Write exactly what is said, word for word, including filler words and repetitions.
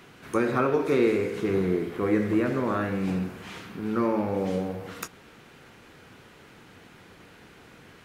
Pues es algo que, que, que hoy en día no hay, no...